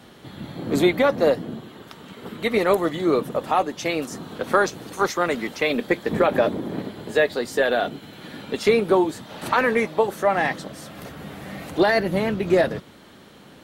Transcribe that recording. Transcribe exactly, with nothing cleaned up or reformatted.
is we've got the, give you an overview of, of how the chains, the first, first run of your chain to pick the truck up is actually set up. The chain goes underneath both front axles, glad in hand together.